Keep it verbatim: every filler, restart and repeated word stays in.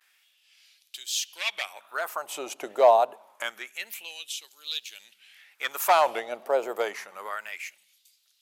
to scrub out references to God and the influence of religion in the founding and preservation of our nation.